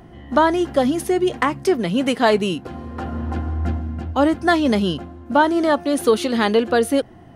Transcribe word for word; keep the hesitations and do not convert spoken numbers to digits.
बानी कहीं से भी एक्टिव नहीं दिखाई दी। और इतना ही नहीं, बानी ने अपने सोशल हैंडल पर से